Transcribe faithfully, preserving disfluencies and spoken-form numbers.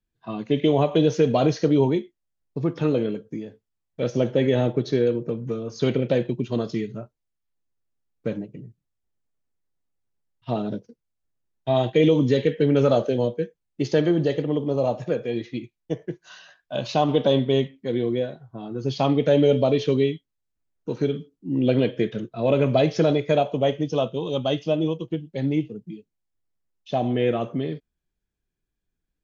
हाँ, क्योंकि वहां पे जैसे बारिश कभी हो गई तो फिर ठंड लगने लगती है, तो ऐसा लगता है कि हाँ कुछ अ, मतलब स्वेटर टाइप का कुछ होना चाहिए था पहनने के लिए। हाँ रख- हाँ, कई लोग जैकेट पे भी नजर आते हैं वहां पे। इस टाइम पे भी जैकेट में लोग नजर आते रहते हैं ऋषि। अ, शाम के टाइम पे कभी हो गया। हाँ, जैसे शाम के टाइम में अगर बारिश हो गई तो फिर लगने लगती है ठंड। और अगर बाइक चलाने, खैर आप तो बाइक नहीं चलाते हो, अगर बाइक चलानी हो तो फिर पहननी ही पड़ती है शाम में, रात में।